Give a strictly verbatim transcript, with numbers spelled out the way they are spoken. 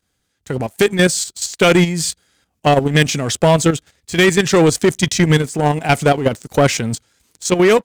Talk about fitness, studies. Uh, we mentioned our sponsors. Today's intro was fifty-two minutes long. After that, we got to the questions. So we